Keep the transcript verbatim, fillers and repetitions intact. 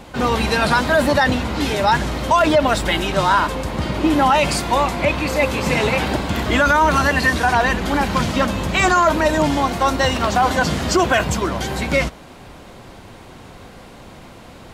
Nuevo vídeo de los aventuras de Dani y Evan. Hoy hemos venido a Kino Expo equis equis ele y lo que vamos a hacer es entrar a ver una exposición enorme de un montón de dinosaurios súper chulos. Así que